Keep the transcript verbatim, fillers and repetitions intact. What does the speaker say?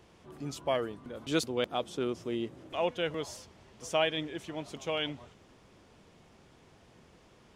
Inspiring. Just the way, absolutely. Out there who's deciding if he wants to join